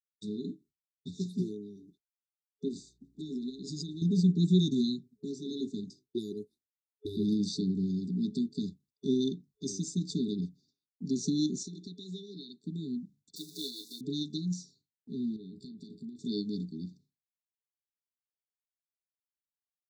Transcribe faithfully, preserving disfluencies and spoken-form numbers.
¿sí? Eh, pues, claro, sinceramente sí preferiría más el elefante, claro. Listo, brother, me toca. Eh, este está chévere. Decir ser capaz de bailar como un campeón de breakdance o cantar como Freddie Mercury.